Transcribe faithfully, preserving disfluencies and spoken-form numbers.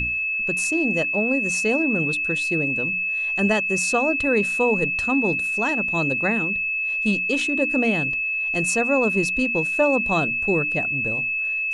But seeing that only the sailorman was pursuing them, and that this solitary foe had tumbled flat upon the ground, he issued a command, and several of his people fell upon poor Cap'n Bill,